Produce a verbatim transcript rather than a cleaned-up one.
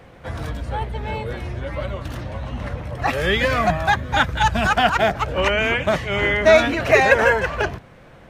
That's amazing. There you go. Thank you, Ken.